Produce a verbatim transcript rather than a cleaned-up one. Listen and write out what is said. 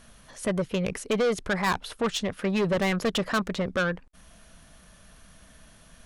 said the phoenix. "It is, perhaps, fortunate for you that I am such a competent bird."